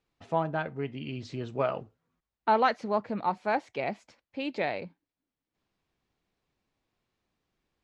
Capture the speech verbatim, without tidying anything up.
I find that really easy as well. I'd like to welcome our first guest, P J.